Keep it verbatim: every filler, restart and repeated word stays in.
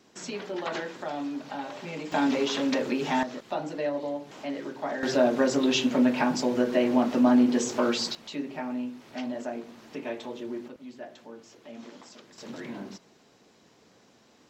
Received the letter from uh, Community Foundation that we had funds available, and it requires a resolution from the council that they want the money dispersed to the county. And as I think I told you, we put use that towards ambulance service agreements.